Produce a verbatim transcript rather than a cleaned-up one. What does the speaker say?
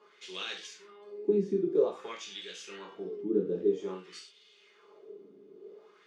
Soares, conhecido pela forte ligação à cultura da região dos